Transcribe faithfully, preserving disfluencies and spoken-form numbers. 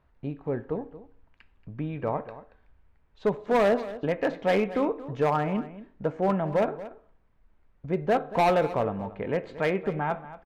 equal to B dot. So first let us try to join the phone number with the caller column. Okay, let's try to map